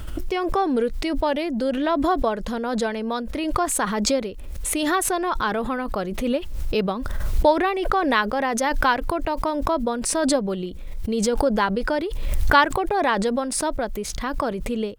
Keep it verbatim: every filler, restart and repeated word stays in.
ଆଦିତ୍ୟଙ୍କ ମୃତ୍ୟୁ ପରେ ଦୁର୍ଲଭ ବର୍ଦ୍ଧନ ଜଣେ ମନ୍ତ୍ରୀଙ୍କ ସାହାଯ୍ୟରେ ସିଂହାସନ ଆରୋହଣ କରିଥିଲେ ଏବଂ ପୌରାଣିକ ନାଗରାଜା କାର୍କୋଟକଙ୍କ ବଂଶଜ ବୋଲି ନିଜକୁ ଦାବି କରି କାର୍କୋଟ ରାଜବଂଶ ପ୍ରତିଷ୍ଠା କରିଥିଲେ।